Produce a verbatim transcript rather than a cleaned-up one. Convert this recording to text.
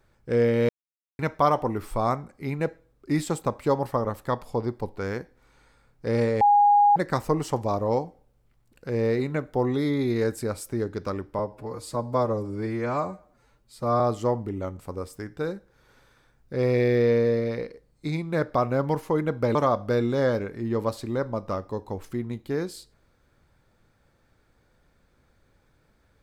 Ε, είναι πάρα πολύ φαν. Είναι ίσως τα πιο όμορφα γραφικά που έχω δει ποτέ. Ε, είναι καθόλου σοβαρό. Ε, είναι πολύ έτσι αστείο και τα λοιπά. Σαν παροδία, σαν Zombieland φανταστείτε. Ε, είναι πανέμορφο. Είναι μπελόρα, μπελέρ, ηλιοβασιλέματα, κοκοφίνικες.